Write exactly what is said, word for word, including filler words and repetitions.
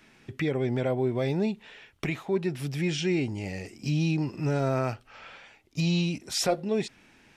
Первой мировой войны приходит в движение. И, и с одной стороны,